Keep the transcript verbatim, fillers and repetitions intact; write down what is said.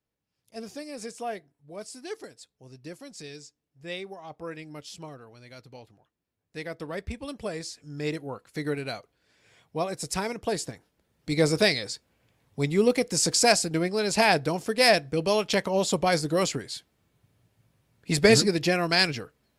And the thing is, it's like, what's the difference? Well, the difference is they were operating much smarter when they got to Baltimore. They got the right people in place, made it work, figured it out. Well, it's a time and a place thing. Because the thing is, when you look at the success that New England has had, don't forget, Bill Belichick also buys the groceries. He's basically mm-hmm. the general manager.